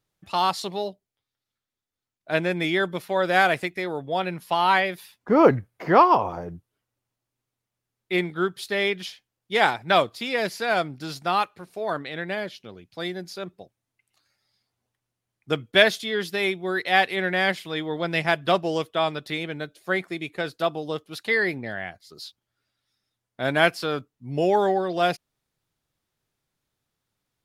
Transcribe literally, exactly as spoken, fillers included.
possible. And then the year before that, I think they were one and five. Good God. In group stage. Yeah, no, T S M does not perform internationally, plain and simple. The best years they were at internationally were when they had Doublelift on the team, and that's frankly because Doublelift was carrying their asses. And that's a more or less